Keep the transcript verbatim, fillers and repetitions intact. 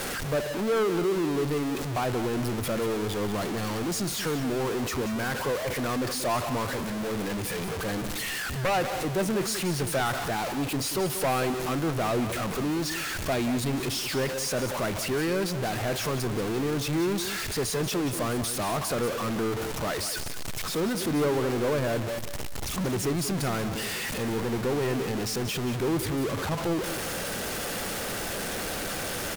But we are literally living by the whims of the Federal Reserve right now, and this has turned more into a macroeconomic stock market than more than anything, okay? But it doesn't excuse the fact that we can still find undervalued companies by using a strict set of criteria that hedge funds and billionaires use to essentially find stocks that are underpriced. So in this video, we're going to go ahead, I'm going to save you some time, and we're going to go in and essentially go through a couple